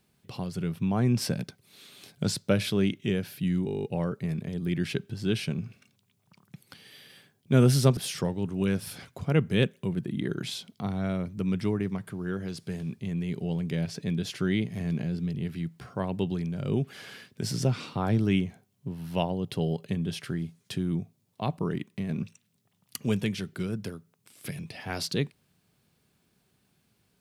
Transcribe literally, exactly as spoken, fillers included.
positive mindset, especially if you are in a leadership position. Now, this is something I've struggled with quite a bit over the years. Uh, the majority of my career has been in the oil and gas industry, and as many of you probably know, this is a highly volatile industry to operate in. When things are good, they're fantastic.